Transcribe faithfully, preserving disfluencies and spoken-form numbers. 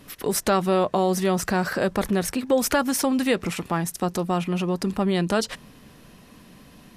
ustawę o związkach partnerskich, bo ustawy są dwie, proszę Państwa, to ważne, żeby o tym pamiętać.